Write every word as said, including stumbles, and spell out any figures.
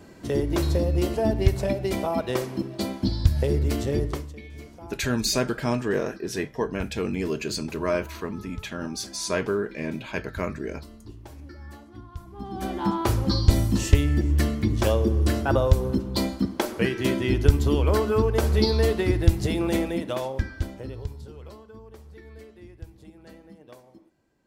Teddy, Teddy, Teddy, Teddy Pardon. Teddy, Teddy, Teddy. The term cyberchondria is a portmanteau neologism derived from the terms cyber and hypochondria.